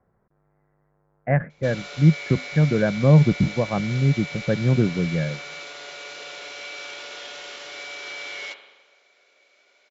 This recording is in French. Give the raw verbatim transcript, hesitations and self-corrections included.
Erkal Glitch obtient de la mort de pouvoir amener des compagnons de voyage.